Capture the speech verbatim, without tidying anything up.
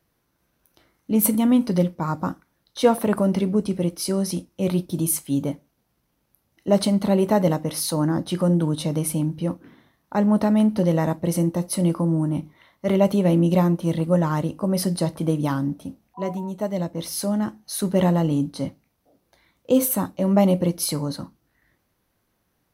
L'insegnamento del Papa ci offre contributi preziosi e ricchi di sfide. La centralità della persona ci conduce, ad esempio, al mutamento della rappresentazione comune relativa ai migranti irregolari come soggetti devianti. La dignità della persona supera la legge. Essa è un bene prezioso.